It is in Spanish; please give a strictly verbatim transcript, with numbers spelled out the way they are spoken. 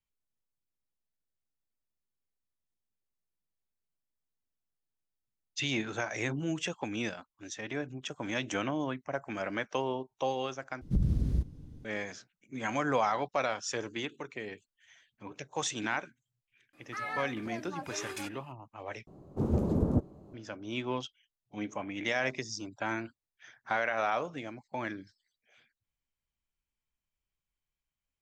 Sí, o sea, es mucha comida, en serio, es mucha comida. Yo no doy para comerme todo, toda esa cantidad. Pues, digamos, lo hago para servir porque me gusta cocinar este tipo de alimentos y pues servirlos a, a varios mis amigos o mis familiares que se sientan agradados, digamos, con el,